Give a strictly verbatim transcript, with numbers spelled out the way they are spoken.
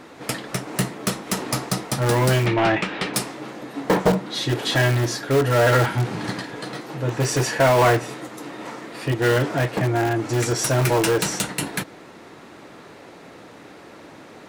I ruined my cheap Chinese screwdriver, but this is how I figure I can uh, disassemble this.